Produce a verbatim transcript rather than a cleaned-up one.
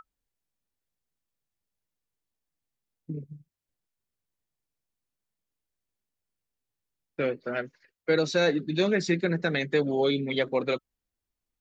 Total. Pero, o sea, yo tengo que decir que honestamente voy muy acorde